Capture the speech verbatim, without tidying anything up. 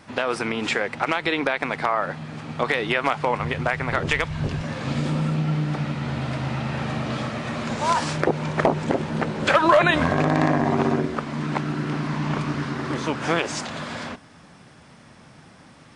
That was a mean trick. I'm not getting back in the car. Okay, you have my phone. I'm getting back in the car. Jacob. What? They're running! I'm so pissed.